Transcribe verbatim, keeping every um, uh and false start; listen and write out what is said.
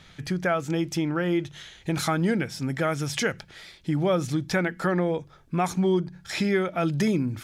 The two thousand eighteen raid in Khan Yunis in the Gaza Strip. He was Lieutenant Colonel Mahmoud Khir al-Din.